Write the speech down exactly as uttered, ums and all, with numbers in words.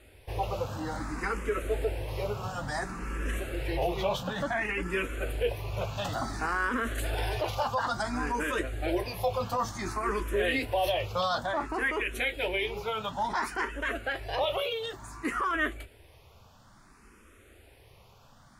You can't get a fucking get it on a man. Oh, trust me, I ain't get it. Uh-huh. That's the fucking thing, mostly. I wouldn't fucking trust you as far as a tree. But hey, hey, take, take the wheels on the boat. What wheels?